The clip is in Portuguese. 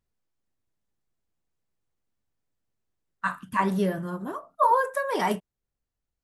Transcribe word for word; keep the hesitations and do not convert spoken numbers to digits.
Ah, italiano é uma boa também. Aí